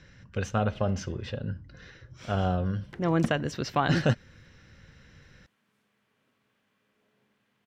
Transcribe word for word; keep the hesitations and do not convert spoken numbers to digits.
but it's not a fun solution. Um, no one said this was fun.